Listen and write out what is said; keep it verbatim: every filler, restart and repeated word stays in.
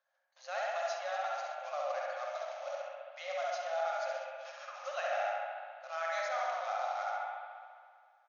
जाय मानसिया आंजों कलाबरेट खालामनांगौमोन बे मानसिया आंजों लोगो लाया रागा जाब्ला